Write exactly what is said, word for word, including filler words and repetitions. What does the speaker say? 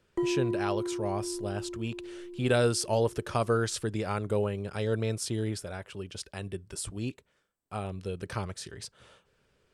mentioned Alex Ross last week. He does all of the covers for the ongoing Iron Man series that actually just ended this week, um, the, the comic series.